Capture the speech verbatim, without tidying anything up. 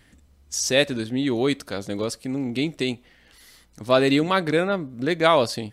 sete, dois mil e oito, cara, os negócios que ninguém tem. Valeria uma grana legal, assim.